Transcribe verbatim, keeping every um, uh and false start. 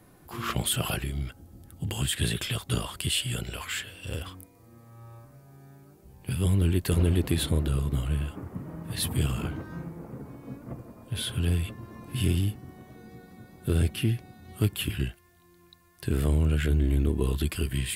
couchant se rallument aux brusques éclairs d'or qui sillonnent leur chair. Le vent de l'éternel été s'endort dans l'air et spirale. Le soleil vieillit, vaincu, recule devant la jeune lune au bord du crépuscule.